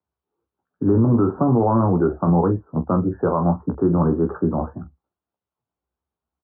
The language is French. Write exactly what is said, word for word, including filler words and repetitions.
Les noms de Saint-Maurin ou de Saint-Maurice sont indifféremment cités dans les écrits anciens.